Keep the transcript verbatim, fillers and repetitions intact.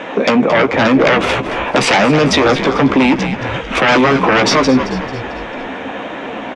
and all kind of assignments you have to complete for your courses. And